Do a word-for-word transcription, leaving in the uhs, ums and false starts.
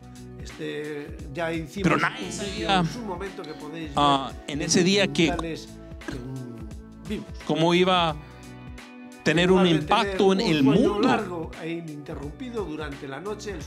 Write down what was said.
Este, ya hicimos Pero nadie un vídeo en su momento que podéis uh, ver en ese día que, que cómo iba a tener un impacto tener un en el mundo. Largo e ininterrumpido durante la noche. El